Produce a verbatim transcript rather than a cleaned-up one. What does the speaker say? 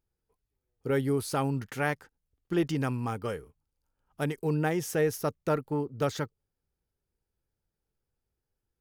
र यो साउन्डट्र्याक प्लेटिनममा गयो अनि उन्नाइस सय सत्तरको दशक